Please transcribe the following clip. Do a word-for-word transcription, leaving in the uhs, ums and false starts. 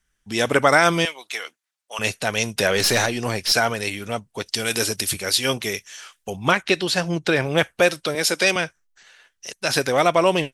Voy a prepararme porque honestamente a veces hay unos exámenes y unas cuestiones de certificación que por más que tú seas un, tre- un experto en ese tema, esta, se te va la paloma y